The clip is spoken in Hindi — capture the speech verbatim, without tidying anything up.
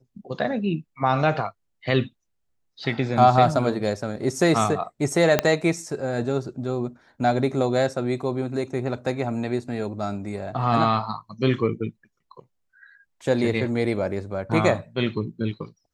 होता है ना कि मांगा था हेल्प सिटीजन हाँ से हाँ, समझ जो। गए समझ, इससे हाँ इससे हाँ इससे रहता है कि स- जो जो नागरिक लोग हैं सभी को भी मतलब एक तरीके से लगता है कि हमने भी इसमें योगदान दिया है है ना। हाँ हाँ, बिल्कुल बिल्कुल बिल्कुल। चलिए चलिए। फिर मेरी बारी इस बार, ठीक है। हाँ बिल्कुल बिल्कुल।